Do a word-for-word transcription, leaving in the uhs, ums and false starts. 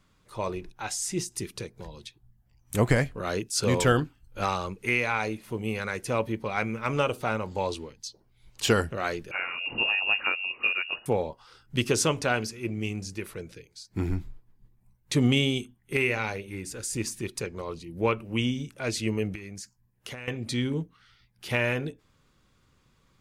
call it assistive technology. Okay. Right? So, new term. Um, A I for me, and I tell people I'm I'm not a fan of buzzwords. Sure. Right. For because sometimes it means different things. Mm-hmm. To me, A I is assistive technology. What we as human beings can do, can